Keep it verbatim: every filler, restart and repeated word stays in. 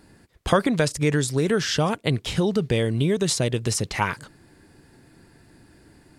Park investigators later shot and killed a bear near the site of this attack.